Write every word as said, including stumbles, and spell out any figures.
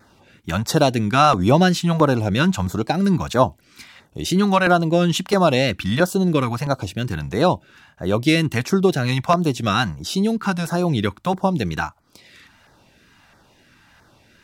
연체라든가 위험한 신용거래를 하면 점수를 깎는 거죠. 신용거래라는 건 쉽게 말해 빌려 쓰는 거라고 생각하시면 되는데요. 여기엔 대출도 당연히 포함되지만 신용카드 사용 이력도 포함됩니다.